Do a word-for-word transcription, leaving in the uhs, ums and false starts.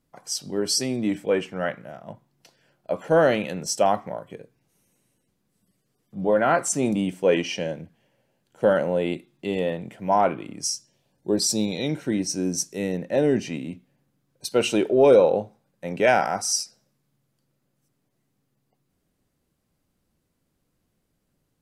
We're seeing deflation right now occurring in the stock market. We're not seeing deflation currently in commodities. We're seeing increases in energy, especially oil and gas.